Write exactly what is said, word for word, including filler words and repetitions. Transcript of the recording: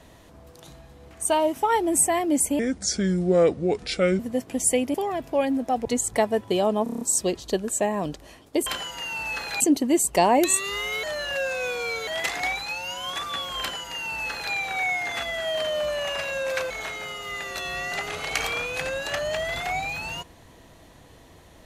So Fireman Sam is here to uh, watch over the proceedings. Before I pour in the bubble, discovered the on-off switch to the sound. Listen, listen to this, guys.